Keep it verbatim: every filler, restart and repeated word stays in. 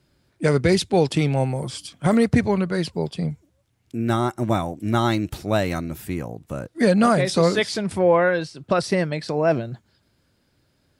You have a baseball team almost. How many people on the baseball team? Nine. Well, nine play on the field, but yeah, nine. Okay, so, so six and four is plus him makes eleven.